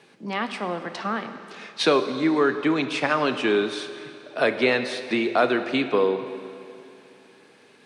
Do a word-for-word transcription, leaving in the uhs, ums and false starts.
natural over time. So you were doing challenges against the other people